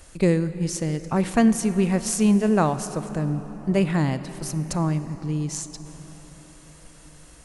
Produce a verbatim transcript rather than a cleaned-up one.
"Go," he said. "I fancy we have seen the last of them," and they had, for some time at least.